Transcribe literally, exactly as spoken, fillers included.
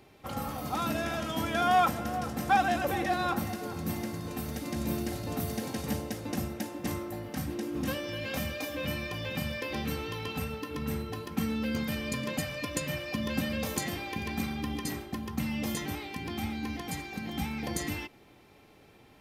Hallelujah! Hallelujah!